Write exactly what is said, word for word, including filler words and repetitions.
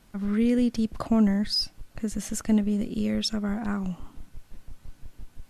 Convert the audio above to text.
really deep corners because this is going to be the ears of our owl.